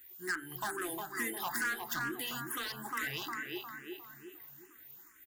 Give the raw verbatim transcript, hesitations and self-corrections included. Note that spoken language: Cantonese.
銀道路勸學生總編翻屋企。